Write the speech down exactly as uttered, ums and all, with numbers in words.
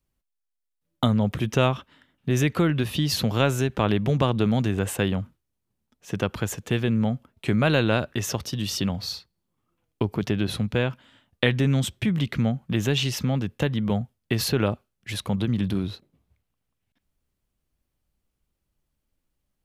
Un an plus tard, les écoles de filles sont rasées par les bombardements des assaillants. C'est après cet événement que Malala est sortie du silence. Aux côtés de son père, elle dénonce publiquement les agissements des talibans, et cela jusqu'en deux mille douze.